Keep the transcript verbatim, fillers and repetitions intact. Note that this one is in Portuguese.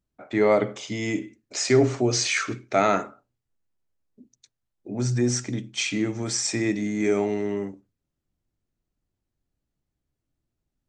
Pior que se eu fosse chutar, os descritivos seriam